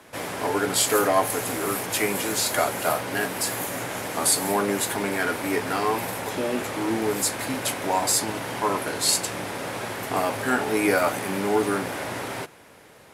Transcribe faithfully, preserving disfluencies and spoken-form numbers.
Uh, we're going to start off with the Earth Changes, Scott dot net. Uh, some more news coming out of Vietnam. Cold ruins peach blossom harvest. Uh, apparently uh, in northern